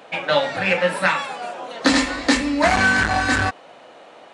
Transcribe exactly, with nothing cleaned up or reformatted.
โดดเรียบเป็นสับ